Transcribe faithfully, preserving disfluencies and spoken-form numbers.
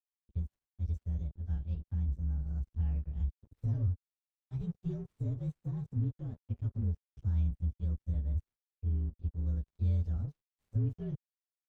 I just said it about eight times in the last paragraph. So, I think field service does, and we've got a couple of clients in field service who people will have heard of. So we've got